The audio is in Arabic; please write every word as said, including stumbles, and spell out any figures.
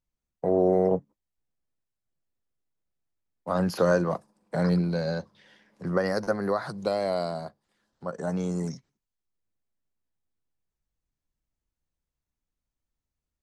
و... وعندي سؤال بقى. يعني ال- البني آدم الواحد ده ما- يعني